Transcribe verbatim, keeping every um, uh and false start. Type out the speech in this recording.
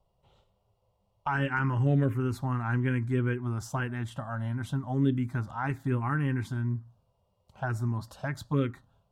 I, I'm a homer for this one. I'm going to give it with a slight edge to Arn Anderson, only because I feel Arn Anderson has the most textbook